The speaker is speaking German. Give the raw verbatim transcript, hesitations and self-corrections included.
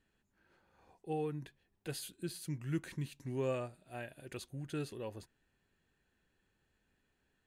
Und das ist zum Glück nicht nur etwas Gutes oder auch was